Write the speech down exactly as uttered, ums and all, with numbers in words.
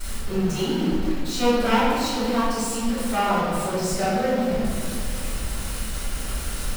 Indeed, she implied that she would have to seek a father before discovering him.